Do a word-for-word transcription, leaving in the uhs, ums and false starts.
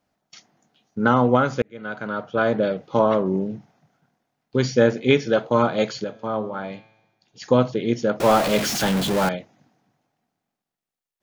Now once again I can apply the power rule, which says a to the power x to the power y is equal to a to the power x times y.